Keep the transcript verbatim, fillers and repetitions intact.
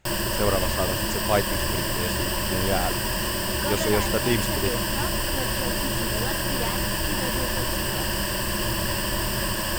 Seuraavassa aivan sitten se fighting spirit esiin jäällä. Jos ei ole sitä team spirit.